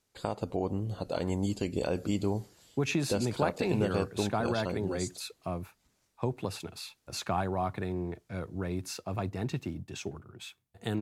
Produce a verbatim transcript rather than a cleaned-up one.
Kraterboden hat eine niedrige Albedo, what she's neglecting here are skyrocketing rates of hopelessness, skyrocketing uh, rates of identity disorders. And